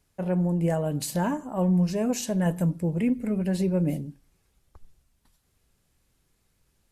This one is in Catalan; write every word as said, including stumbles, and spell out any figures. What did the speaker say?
Amb la Guerra Mundial ençà, el museu s'ha anat empobrint progressivament.